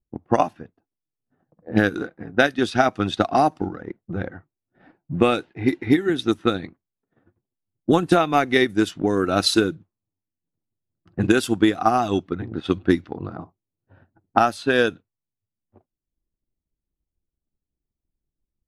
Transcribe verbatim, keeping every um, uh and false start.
for profit. Uh, that just happens to operate there. But he, here is the thing. One time I gave this word, I said, and this will be eye-opening to some people now. I said,